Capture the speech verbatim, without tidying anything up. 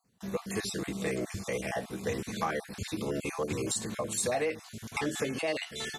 because everything that they had, but they hired people in the audience to go set it and forget it.